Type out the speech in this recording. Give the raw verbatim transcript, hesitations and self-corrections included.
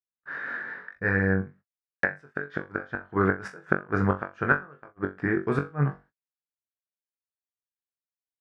אין ספק שהעובדה שאנחנו בבית הספר, וזה מרחב שונה מהמרחב הביתי, עוזר לנו.